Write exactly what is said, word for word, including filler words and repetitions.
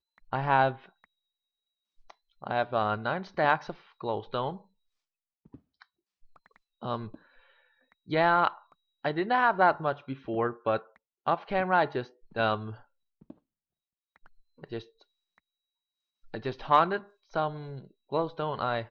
I have I have uh, nine stacks of glowstone. Um, yeah, I didn't have that much before, but off camera I just um I just I just hunted some glowstone. I